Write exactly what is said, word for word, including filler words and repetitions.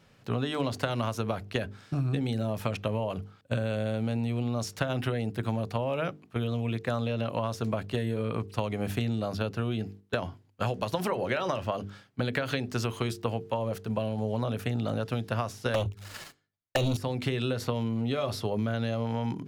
Det är Jonas Tern och Hasse Backe. Mm. Det är mina första val. Men Jonas Tern tror jag inte kommer att ta det på grund av olika anledningar. Och Hasse Backe är ju upptagen med Finland. Så jag tror inte... Ja, jag hoppas de frågar han i alla fall. Men det kanske inte är så schysst att hoppa av efter bara en månad i Finland. Jag tror inte Hasse är en sån kille som gör så. Men jag,